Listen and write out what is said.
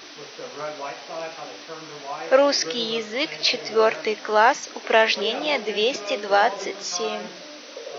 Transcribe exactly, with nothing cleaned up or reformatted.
Русский язык, четвертый класс, упражнение двести двадцать семь.